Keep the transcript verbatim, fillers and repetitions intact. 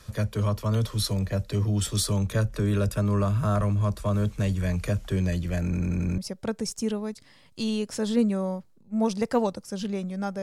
kettő hatvanöt huszonkettő húsz huszonkettő, illetve nulla három hatvanöt negyvenkettő negyven. Протестировать. И, к сожалению, может, для кого-то, к сожалению, надо